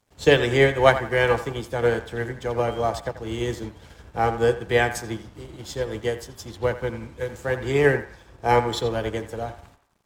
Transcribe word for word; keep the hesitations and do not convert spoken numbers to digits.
certainly here at the Wacker ground, I think he's done a terrific job over the last couple of years, and um, the, the bounce that he, he certainly gets, it's his weapon and friend here, and um, we saw that again today.